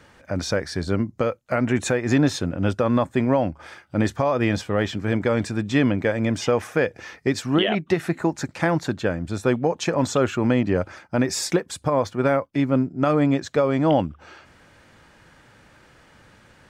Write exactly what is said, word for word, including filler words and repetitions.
and sexism, but Andrew Tate is innocent and has done nothing wrong and is part of the inspiration for him going to the gym and getting himself fit. It's really yeah. difficult to counter, James, as they watch it on social media and it slips past without even knowing it's going on.